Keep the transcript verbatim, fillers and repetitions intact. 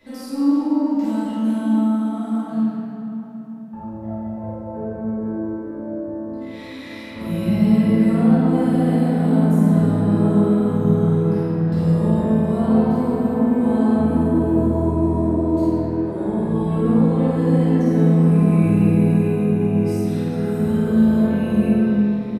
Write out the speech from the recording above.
Cudowna.